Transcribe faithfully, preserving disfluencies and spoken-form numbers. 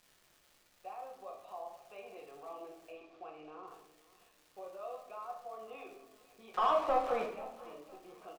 That is what Paul stated in Romans eight twenty-nine. For those God foreknew, he also predestined to be conformed